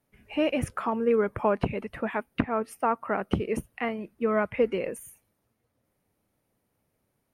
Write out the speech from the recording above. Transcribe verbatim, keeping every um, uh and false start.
He is commonly reported to have taught Socrates and Euripides.